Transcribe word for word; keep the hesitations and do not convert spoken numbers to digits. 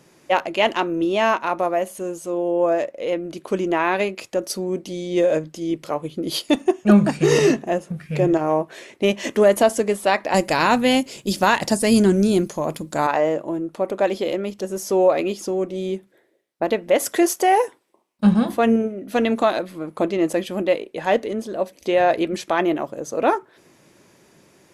Ja, gern am Meer, aber weißt du, so ähm, die Kulinarik dazu, die, äh, die brauche ich nicht. Okay, Also, okay. genau. Nee, du, jetzt hast du gesagt Algarve. Ich war tatsächlich noch nie in Portugal. Und Portugal, ich erinnere mich, das ist so eigentlich so die, warte, Westküste Aha. von, von dem Ko äh, Kontinent, sag ich schon, von der Halbinsel, auf der eben Spanien auch ist, oder?